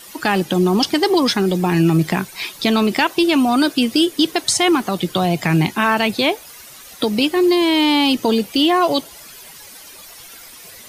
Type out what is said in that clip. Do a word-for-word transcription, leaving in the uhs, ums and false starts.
Το κάλυπτε ο νόμος και δεν μπορούσαν να τον πάνε νομικά. Και νομικά πήγε μόνο επειδή είπε ψέματα ότι το έκανε. Άραγε τον πήγανε η πολιτεία ότι